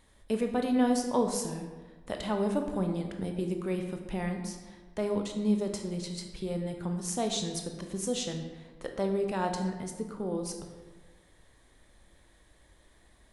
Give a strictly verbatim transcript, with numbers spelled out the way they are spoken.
Everybody knows also that however poignant may be the grief of parents, they ought never to let it appear in their conversations with the physician that they regard him as the cause of